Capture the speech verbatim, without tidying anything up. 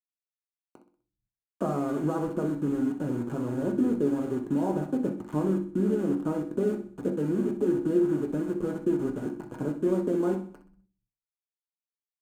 Uh, Robert Covington and, and Carmelo Anthony, if they want to go small, that's like a ton of shooting and a ton of space. If they need to stay big for defensive purposes, which I kind of feel like they might,